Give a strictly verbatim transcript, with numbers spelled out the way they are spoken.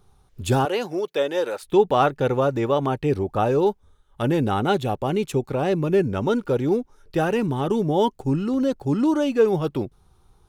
જ્યારે હું તેને રસ્તો પાર કરવા દેવા માટે રોકાયો અને નાના જાપાની છોકરાએ મને નમન કર્યું ત્યારે મારું મોં ખુલ્લુને ખુલ્લું રહી ગયું હતું.